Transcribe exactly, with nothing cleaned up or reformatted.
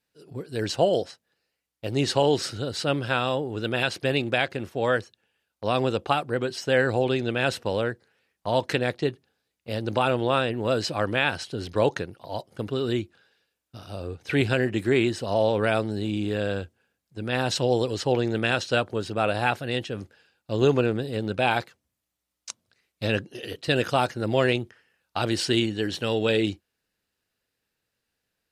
there's holes. And these holes uh, somehow, with the mast bending back and forth, along with the pot rivets there holding the mast puller, all connected. And the bottom line was our mast is broken, all completely uh, three hundred degrees all around the uh, the mast hole that was holding the mast up was about a half an inch of aluminum in the back. And at ten o'clock in the morning, obviously there's no way